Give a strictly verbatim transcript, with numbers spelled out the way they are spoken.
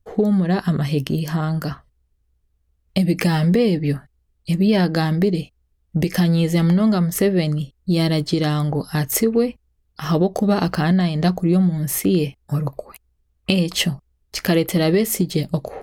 kuhuumura amahe g'ihanga. Ebigambo ebyo ebi yagambire bikanyiize munonga Museveni yaragira ngu atsibwe ahabw'okuba akaba nayenda kurya omu nsi ye orukwe. Ekyo kikareetera Besigye okuhu